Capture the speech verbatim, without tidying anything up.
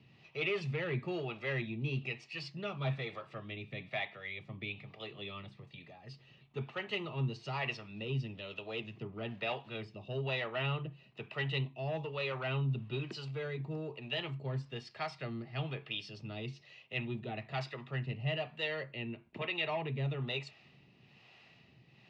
It is very cool and very unique. It's just not my favorite from Minifig Factory, if I'm being completely honest with you guys. The printing on the side is amazing, though. The way that the red belt goes the whole way around, the printing all the way around the boots is very cool. And then, of course, this custom helmet piece is nice. And we've got a custom printed head up there, and putting it all together makes...